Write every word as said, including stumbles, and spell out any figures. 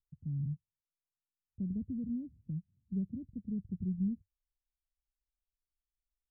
Таня. Когда ты вернешься, я крепко-крепко прижмусь